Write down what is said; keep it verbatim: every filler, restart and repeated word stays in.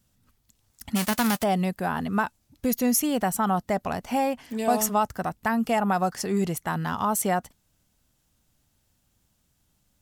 Niin tätä mä teen nykyään, niin mä pystyn siitä sanoa Tepolle, että hei, Joo. voiko sä vatkata tämän kerman, voiko sä yhdistää nämä asiat.